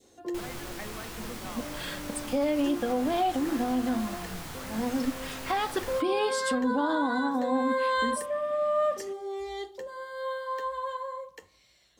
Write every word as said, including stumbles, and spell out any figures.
Let's carry the weight of my own. Had to be strong and started like